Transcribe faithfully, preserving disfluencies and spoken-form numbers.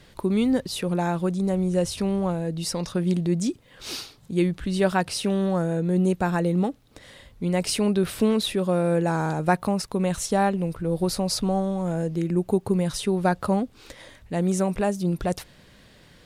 commune sur la redynamisation euh, du centre-ville de Die. Il y a eu plusieurs actions euh, menées parallèlement. Une action de fond sur euh, la vacance commerciale, donc le recensement euh, des locaux commerciaux vacants, la mise en place d'une plateforme